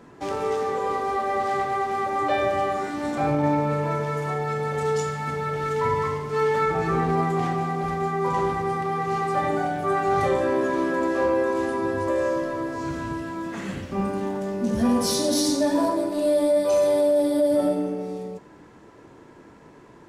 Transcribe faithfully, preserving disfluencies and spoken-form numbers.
Patrzysz na mnie